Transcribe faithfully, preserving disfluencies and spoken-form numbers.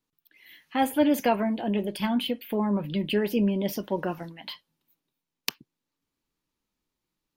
Hazlet is governed under the Township form of New Jersey municipal government.